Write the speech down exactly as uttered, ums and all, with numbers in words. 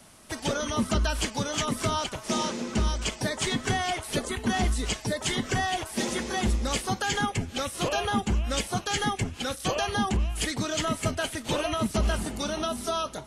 Segura, não solta, segura, não solta, solta. Cê te prende, cê te prende, cê te prende, cê te prende. Não solta não, não solta não, não solta não, não solta não. Segura, não solta, segura, não solta, segura, não solta.